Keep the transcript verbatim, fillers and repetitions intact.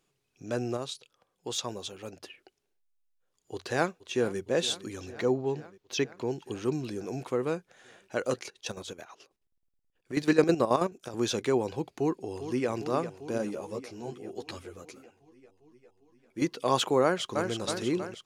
mennast og sanna seg rønter. Og det gjør vi best og gjennom gåen, tryggån og rumligen omkvarve, her øll kjenner seg vel. Vi vil minna at vi skal gåan hukkbord og lianda bægi av vødlen og utanfor vødlen. Vi avskårar skulle minnas til